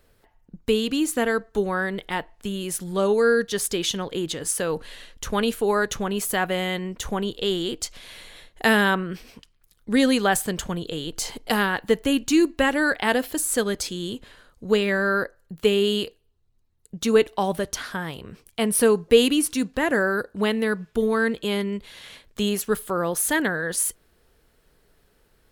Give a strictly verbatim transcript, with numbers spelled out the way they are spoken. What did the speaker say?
babies that are born at these lower gestational ages, so twenty-four, twenty-seven, twenty-eight, um, really less than twenty-eight, uh, that they do better at a facility where they do it all the time. And so babies do better when they're born in these referral centers.